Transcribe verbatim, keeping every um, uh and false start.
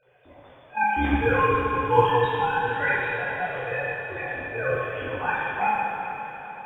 You build the most